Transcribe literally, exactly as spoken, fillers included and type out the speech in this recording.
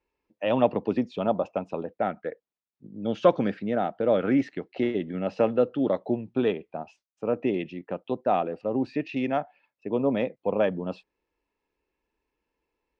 è una proposizione abbastanza allettante. Non so come finirà, però il rischio che di una saldatura completa, strategica, totale fra Russia e Cina, secondo me porrebbe una